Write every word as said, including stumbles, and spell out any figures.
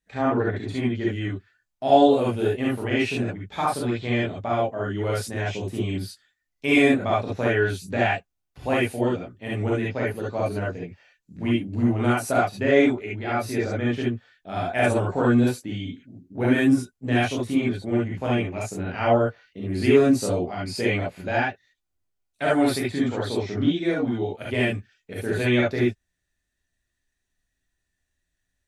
com. We're going to continue to give you all of the information that we possibly can about our U S national teams and about the players that play for them and when they play for their clubs and everything. We we will not stop today. We obviously, as I mentioned, uh, as I'm recording this, the women's national team is going to be playing in less than an hour in New Zealand, so I'm staying up for that. Everyone stay tuned to our social media. We will, again, if there's any updates,